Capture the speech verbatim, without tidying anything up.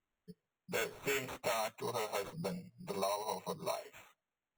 The film starred to her husband, the love of her life.